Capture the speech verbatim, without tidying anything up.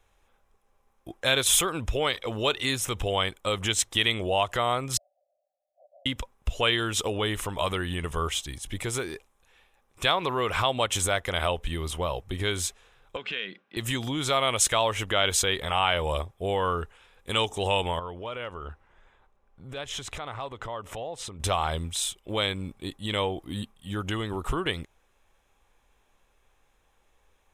at a certain point, what is the point of just getting walk-ons to keep players away from other universities? Because it, down the road, how much is that going to help you as well? Because, okay, if you lose out on a scholarship guy to, say, in Iowa or in Oklahoma or whatever, that's just kind of how the card falls sometimes when, you know, you're doing recruiting.